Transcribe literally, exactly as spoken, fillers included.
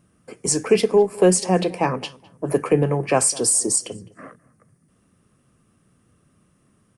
is a critical first-hand account of the criminal justice system.